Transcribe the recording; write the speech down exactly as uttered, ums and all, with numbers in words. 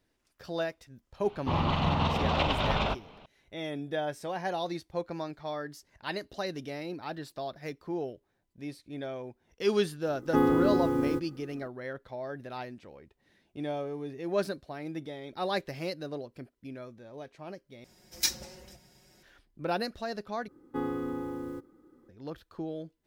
collect Pokemon cards. Yeah, I was that kid. And uh, so I had all these Pokemon cards. I didn't play the game. I just thought, hey, cool. These, you know, it was the, the thrill of maybe getting a rare card that I enjoyed. You know, it was it wasn't playing the game. I like the hand, the little, you know, the electronic game. But I didn't play the card. They looked cool.